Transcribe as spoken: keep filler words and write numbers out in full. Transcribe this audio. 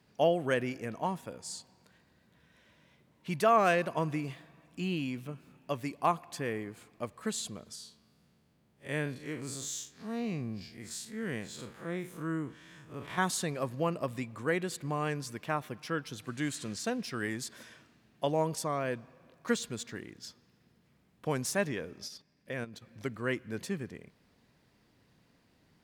already in office. He died on the eve of the octave of Christmas. And it was a strange experience to pray through the passing of one of the greatest minds the Catholic Church has produced in centuries alongside Christmas trees, poinsettias, and the Great Nativity.